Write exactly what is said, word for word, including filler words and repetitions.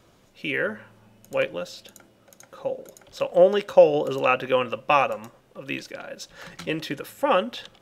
here, whitelist, coal. So only coal is allowed to go into the bottom of these guys. Into the front,